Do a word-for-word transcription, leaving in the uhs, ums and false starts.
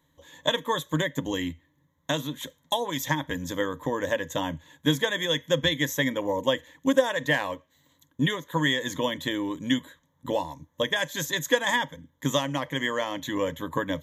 And of course, predictably, as it always happens if I record ahead of time, there's going to be like the biggest thing in the world. Like, without a doubt, North Korea is going to nuke Guam. Like, that's just, it's going to happen because I'm not going to be around to, uh, to record an episode.